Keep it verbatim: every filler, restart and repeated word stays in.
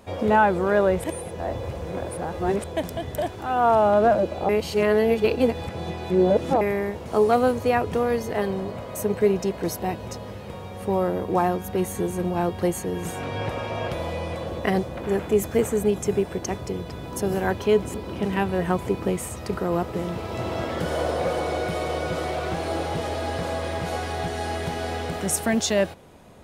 Now I've really said that's not funny. Oh, that was awesome. A love of the outdoors and some pretty deep respect for wild spaces and wild places. And that these places need to be protected so that our kids can have a healthy place to grow up in. This friendship